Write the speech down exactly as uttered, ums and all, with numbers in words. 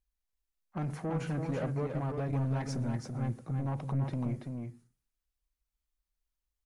Unfortunately, I broke my leg in an accident and could not continue.